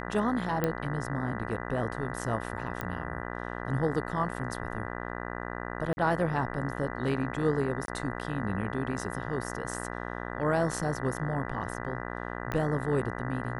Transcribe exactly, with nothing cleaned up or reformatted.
John had it in his mind to get Belle to himself for half an hour and hold a conference with her. But it either happened that Lady Julia was too keen in her duties as a hostess, or else, as was more possible, Belle avoided the meeting.